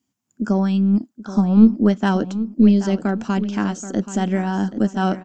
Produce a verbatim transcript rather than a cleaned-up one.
going home without music or podcasts, et cetera, without